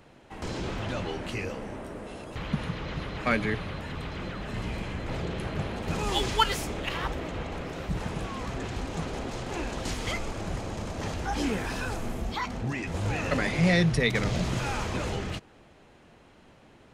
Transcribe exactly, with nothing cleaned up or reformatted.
Double kill. Behind you. Oh, what is happening? Got my head taken off.